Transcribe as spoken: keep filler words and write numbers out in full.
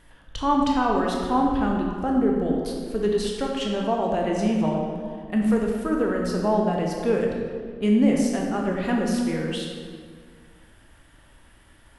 Tom Towers compounded thunderbolts for the destruction of all that is evil, and for the furtherance of all that is good, in this and other hemispheres.